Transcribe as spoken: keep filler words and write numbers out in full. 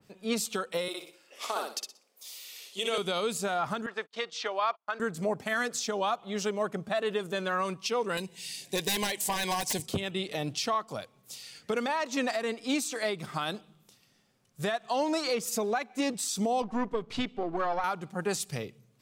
Easter egg hunt. You know those, uh, hundreds of kids show up, hundreds more parents show up, usually more competitive than their own children, that they might find lots of candy and chocolate. But imagine at an Easter egg hunt that only a selected small group of people were allowed to participate.